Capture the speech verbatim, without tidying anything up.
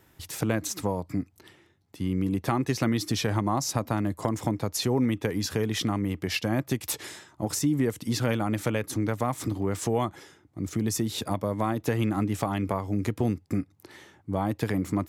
nicht verletzt worden. Die militant-islamistische Hamas hat eine Konfrontation mit der israelischen Armee bestätigt. Auch sie wirft Israel eine Verletzung der Waffenruhe vor. Man fühle sich aber weiterhin an die Vereinbarung gebunden. Weitere Informationen